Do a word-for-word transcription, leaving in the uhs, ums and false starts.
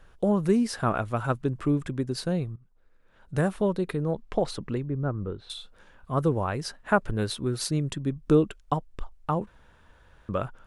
All these, however, have been proved to be the same. Therefore they cannot possibly be members. Otherwise, happiness will seem to be built up out of member